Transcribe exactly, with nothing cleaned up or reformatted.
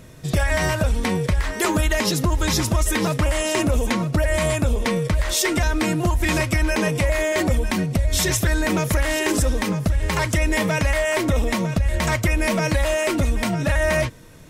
Girl, the way that she's moving, she's busting my brain, oh, brain, oh. She got me moving again and again, oh. She's feeling my friends, oh. I can never let go, I can never let go.